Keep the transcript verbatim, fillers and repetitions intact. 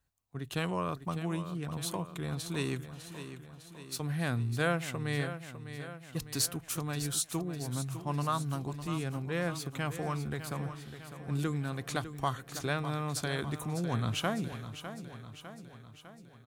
Och det kan ju vara att man går igenom saker i ens liv som händer, som är jättestort för mig just då, men har någon annan gått igenom det så kan jag få en, liksom, en lugnande klapp på axeln när de säger det kommer ordna sig.